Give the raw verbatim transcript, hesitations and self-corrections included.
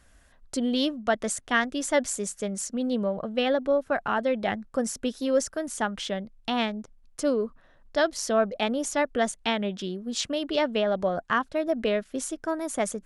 to live but a scanty subsistence minimum available for other than conspicuous consumption, and two. To absorb any surplus energy which may be available after the bare physical necessities